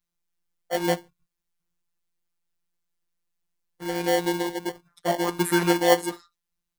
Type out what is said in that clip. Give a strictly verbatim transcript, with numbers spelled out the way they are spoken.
أودي فين البرزخ.